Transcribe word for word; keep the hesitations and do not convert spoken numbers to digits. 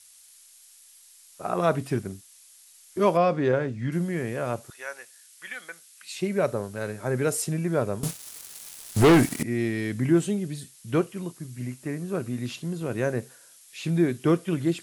Vallahi bitirdim. Yok abi ya yürümüyor ya artık yani. Biliyorum ben şey bir adamım yani hani biraz sinirli bir adamım. Ve e, biliyorsun ki biz dört yıllık bir birlikteliğimiz var, bir ilişkimiz var. Yani şimdi dört yıl geç